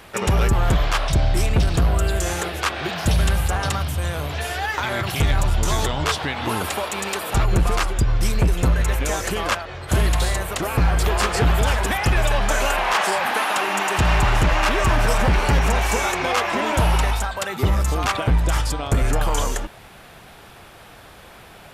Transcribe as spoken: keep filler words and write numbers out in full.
His own spin move. These niggas know that that's cap. Drives, gets inside, left-handed off the glass. Beautiful drive for Frank Ntilikina. Pulls back Dotson on the drop.